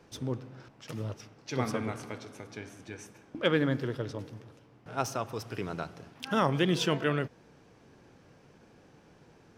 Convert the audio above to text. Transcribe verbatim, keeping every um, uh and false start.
Mult și-a donat. Ce v-am îndemnat să faceți acest gest? Evenimentele care s-au întâmplat. Asta a fost prima dată. Ah, am venit și eu împreună